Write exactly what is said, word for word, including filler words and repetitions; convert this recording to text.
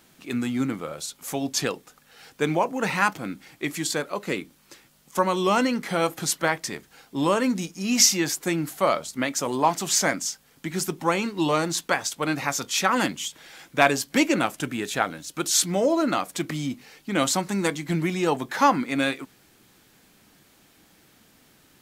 in the universe, full tilt, then what would happen if you said, okay, from a learning curve perspective, learning the easiest thing first makes a lot of sense, because the brain learns best when it has a challenge that is big enough to be a challenge, but small enough to be, you know, something that you can really overcome in a